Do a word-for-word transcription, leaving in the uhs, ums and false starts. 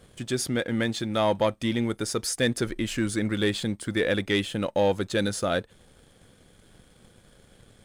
You just mentioned now about dealing with the substantive issues in relation to the allegation of a genocide.